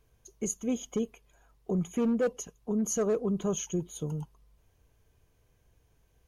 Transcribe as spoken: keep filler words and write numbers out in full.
ist wichtig und findet unsere Unterstützung.